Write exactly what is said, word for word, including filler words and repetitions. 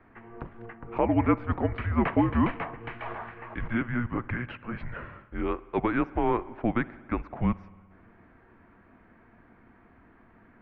Hallo und herzlich willkommen zu dieser Folge, in der wir über Geld sprechen. Ja, aber erstmal vorweg, ganz kurz.